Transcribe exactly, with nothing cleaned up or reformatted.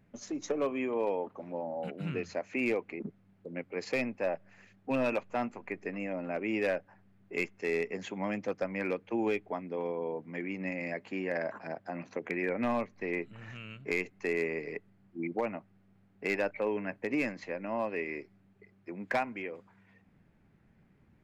Sí, yo lo vivo como un desafío que me presenta, uno de los tantos que he tenido en la vida. Este, en su momento también lo tuve cuando me vine aquí a, a, a nuestro querido norte. Uh-huh. este, y bueno, era toda una experiencia, ¿no? De, de un cambio